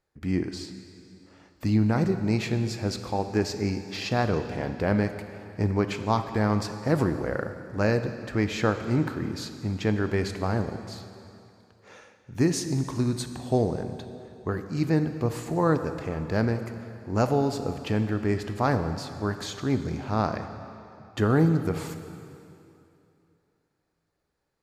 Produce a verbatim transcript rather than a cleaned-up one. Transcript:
abuse. The United Nations has called this a shadow pandemic, in which lockdowns everywhere led to a sharp increase in gender-based violence. This includes Poland, where even before the pandemic, levels of gender-based violence were extremely high. During the